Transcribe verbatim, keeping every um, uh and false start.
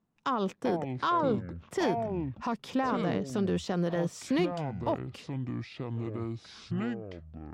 alltid, alltid, alltid ha kläder som du känner dig snygg och som du känner dig snygg